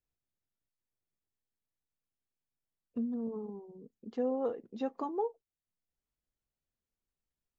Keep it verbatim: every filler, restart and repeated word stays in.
No, yo, yo como,